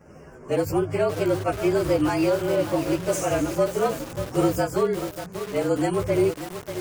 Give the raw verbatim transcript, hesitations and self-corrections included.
Pero son, creo que los partidos de mayor conflicto para nosotros, Cruz Azul, de donde hemos tenido